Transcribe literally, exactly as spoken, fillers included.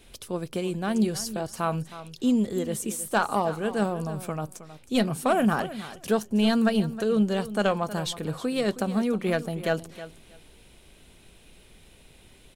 två veckor innan, just för att han in i det sista avrådde honom från att genomföra den här. Drottningen var inte underrättad om att det här skulle ske, utan han gjorde helt enkelt